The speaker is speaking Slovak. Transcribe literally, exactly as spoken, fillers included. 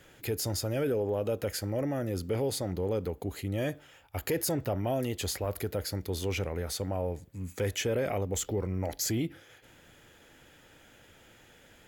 Keď som sa nevedel ovládať, tak som normálne zbehol som dole do kuchyne a keď som tam mal niečo sladké, tak som to zožral. Ja som mal večere alebo skôr noci.